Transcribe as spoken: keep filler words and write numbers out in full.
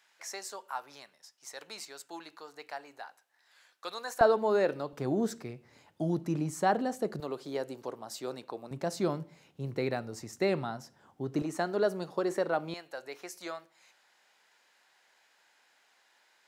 acceso a bienes y servicios públicos de calidad, con un Estado moderno que busque utilizar las tecnologías de información y comunicación, integrando sistemas, utilizando las mejores herramientas de gestión